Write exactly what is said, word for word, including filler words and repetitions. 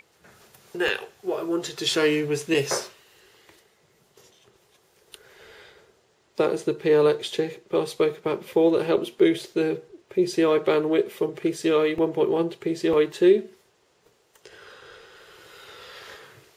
Now, what I wanted to show you was this. That is the P L X chip I spoke about before that helps boost the P C I bandwidth from P C I E one point one to P C I E two.